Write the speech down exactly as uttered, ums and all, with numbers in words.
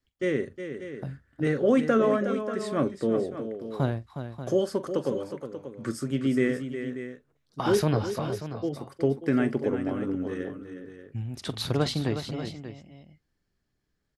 で、で、大分側に行ってしまうと、はい。高速とかがぶつ切りで、あ、そうなんですか。高速通ってないところもあるんで、うん、ちょっとそれはしんどいですね。